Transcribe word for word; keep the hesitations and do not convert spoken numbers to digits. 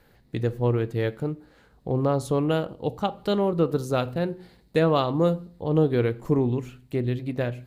Bir de forvete yakın. Ondan sonra o kaptan oradadır zaten. Devamı ona göre kurulur, gelir gider.